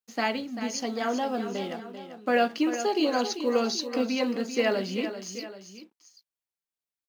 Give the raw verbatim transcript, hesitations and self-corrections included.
necessari dissenyar una bandera. Però quins serien els colors que havien de ser elegits?